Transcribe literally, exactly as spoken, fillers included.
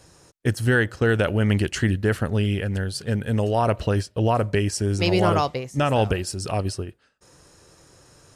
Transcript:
it's very clear that women get treated differently. And there's in, in a lot of place, a lot of bases, maybe not of, all bases, not though. all bases, obviously.